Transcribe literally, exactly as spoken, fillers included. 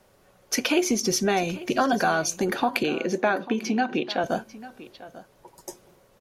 To Casey's dismay, the Honor Guards think hockey is about beating up each other.